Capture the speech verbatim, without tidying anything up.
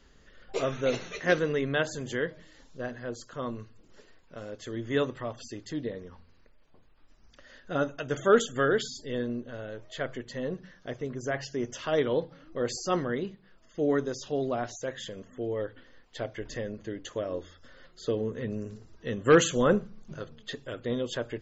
of the heavenly messenger that has come uh, to reveal the prophecy to Daniel. Uh, the first verse in uh, chapter ten, I think, is actually a title or a summary for this whole last section, for chapter ten through twelve. So in in verse one of, ch- of Daniel chapter